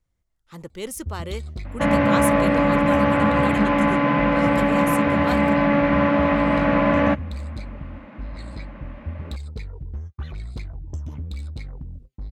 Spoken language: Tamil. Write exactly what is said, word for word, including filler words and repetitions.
அந்த பெருசு பாரு, குடிக்க காசு கேட்டு மதுபான கடை முன்னாடி நிக்குது. பார்க்கவே அசிங்கமா இருக்கு.